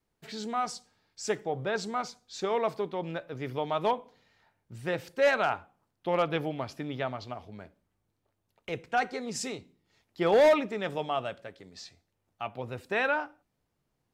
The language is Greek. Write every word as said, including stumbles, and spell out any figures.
μας, σε εκπομπές μας, σε όλο αυτό το διβδόμαδο. Δευτέρα το ραντεβού μας, την υγειά μας να έχουμε. επτά και μισή και όλη την εβδομάδα επτά και μισή. Από Δευτέρα